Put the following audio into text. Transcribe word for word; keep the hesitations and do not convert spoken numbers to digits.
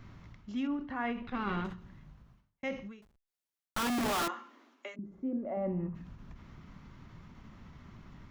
Liu Tai-ta, Hedwig Anwar, and Sim N.